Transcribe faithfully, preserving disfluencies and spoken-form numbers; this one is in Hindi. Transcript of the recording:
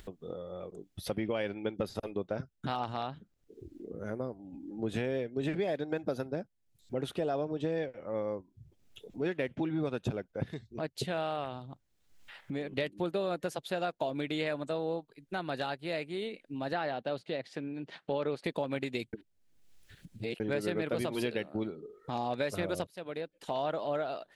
अ, सभी को आयरन मैन पसंद होता है हाँ हाँ। है ना। मुझे मुझे भी आयरन मैन पसंद है, बट उसके अलावा मुझे अ, मुझे डेडपूल भी बहुत अच्छा लगता है। अच्छा। डेडपुल तो मतलब सबसे ज्यादा कॉमेडी है, मतलब वो इतना मजाकिया है कि मजा आ जाता है उसके एक्शन और उसकी कॉमेडी देख देख बिल्कुल वैसे बिल्कुल, मेरे को तभी सबसे मुझे डेडपूल। हाँ वैसे मेरे को हाँ। सबसे बढ़िया थॉर और